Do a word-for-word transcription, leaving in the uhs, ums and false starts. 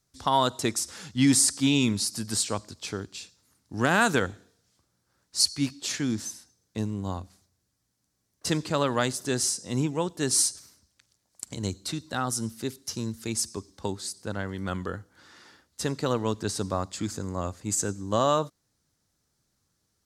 politics use schemes to disrupt the church. Rather, speak truth in love. Tim Keller writes this, and he wrote this in a two thousand fifteen Facebook post that I remember. Tim Keller wrote this about truth and love. He said, love